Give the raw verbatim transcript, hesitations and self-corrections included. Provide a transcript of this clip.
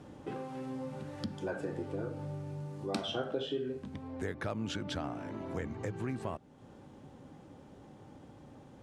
לצאת איתו, ועכשיו תשאיר לי. There comes a time when every father